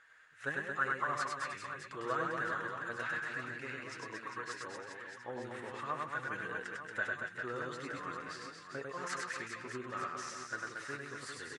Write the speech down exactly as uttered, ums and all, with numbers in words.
Then I asked him to lie down and had him gaze on the crystal, only for half a minute, then close his eyes. I asked him to relax and think of sleep.